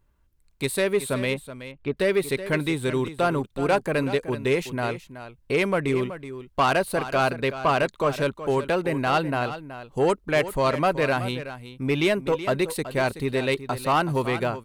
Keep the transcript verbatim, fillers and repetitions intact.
ਕਿਸੇ ਵੀ ਸਮੇਂ ਕਿਤੇ ਵੀ ਸਿੱਖਣ ਦੀ ਜ਼ਰੂਰਤਾਂ ਨੂੰ ਪੂਰਾ ਕਰਨ ਦੇ ਉਦੇਸ਼ ਨਾਲ ਇਹ ਮੋਡਿਊਲ ਭਾਰਤ ਸਰਕਾਰ ਦੇ ਭਾਰਤ ਕੌਸ਼ਲ ਪੋਰਟਲ ਦੇ ਨਾਲ ਨਾਲ ਹੋਰ ਪਲੈਟਫਾਰਮਾਂ ਦੇ ਰਾਹੀਂ ਮਿਲੀਅਨ ਤੋਂ ਅਧਿਕ ਸਿੱਖਿਆਰਥੀ ਦੇ ਲਈ ਆਸਾਨ ਹੋਵੇਗਾ।